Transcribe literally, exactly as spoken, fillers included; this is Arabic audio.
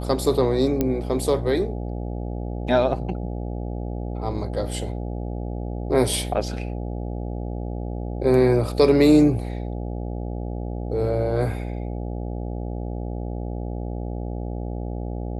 خمسة وتمانين خمسة وأربعين. اه. عمك قفشة. ماشي. حصل. آه نختار مين؟ آه